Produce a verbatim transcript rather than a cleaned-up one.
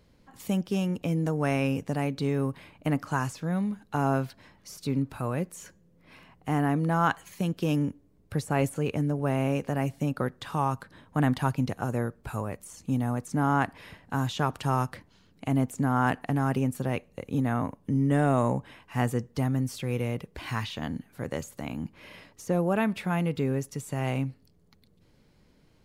Thinking in the way that I do in a classroom of student poets. And I'm not thinking precisely in the way that I think or talk when I'm talking to other poets. You know, it's not uh, shop talk, and it's not an audience that I, you know, know has a demonstrated passion for this thing. So what I'm trying to do is to say,